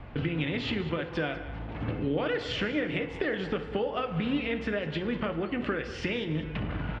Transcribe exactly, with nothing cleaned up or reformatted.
being an issue, but uh, what a string of hits there. Just a full up B into that Jigglypuff looking for a sing.